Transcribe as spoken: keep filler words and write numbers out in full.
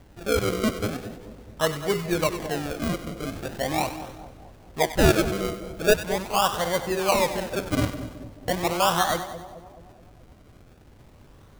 قد بدلت الحمار. وقال لفظ آخر وفي رواية أن الله